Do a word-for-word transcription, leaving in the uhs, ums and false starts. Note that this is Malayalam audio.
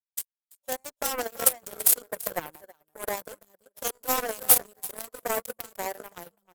ഹെന്നിപ്പാവൈറൽ എന്ന ജനുസിൽപ്പെട്ടതാണ്. കൂടാതെ ഹെൻഡ്രാവൈറസ് രോഗബാധയ്ക്ക് കാരണമായി